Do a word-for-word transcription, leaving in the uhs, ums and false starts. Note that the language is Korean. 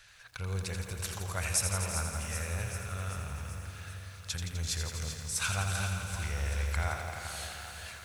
그리고 이제 그때 들국화 해산하고 난 뒤에 어, 전인근 씨가 부른 사랑한 후예가